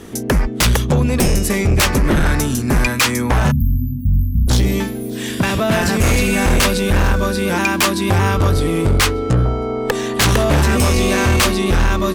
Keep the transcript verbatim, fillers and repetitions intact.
오늘은 생각이 많이 나네. 아버지 아버지 아버지 아버지 아버지 아버지 아버지 아버지 아버지